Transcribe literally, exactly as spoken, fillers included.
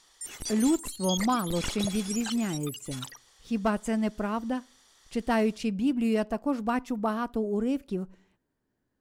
Людство мало чим відрізняється. Хіба це не правда? Читаючи Біблію, я також бачу багато уривків,